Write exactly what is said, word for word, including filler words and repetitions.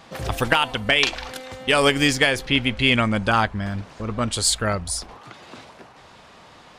I forgot to bait. Yo, look at these guys PvPing on the dock, man. What a bunch of scrubs.